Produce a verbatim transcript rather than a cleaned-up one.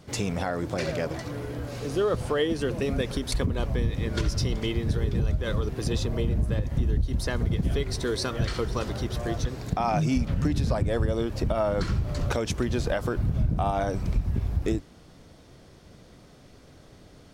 Team, how are we playing together? Is there a phrase or theme that keeps coming up in, in these team meetings or anything like that, or the position meetings that either keeps having to get fixed or something that Coach Levitt keeps preaching? Uh, he preaches like every other t- uh, coach preaches, effort. Uh, it